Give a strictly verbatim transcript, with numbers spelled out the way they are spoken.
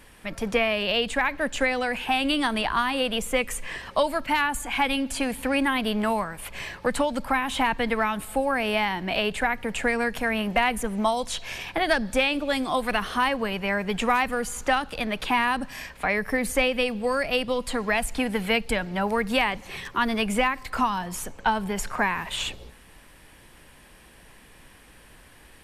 Today, a tractor trailer hanging on the I eighty-six overpass heading to three ninety north. We're told the crash happened around four A M A tractor trailer carrying bags of mulch ended up dangling over the highway there. The driver stuck in the cab. Fire crews say they were able to rescue the victim. No word yet on an exact cause of this crash.